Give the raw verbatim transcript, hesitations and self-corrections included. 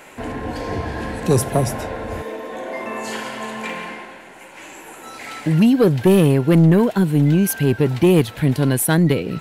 Das passt. We were there when no other newspaper dared print on a Sunday.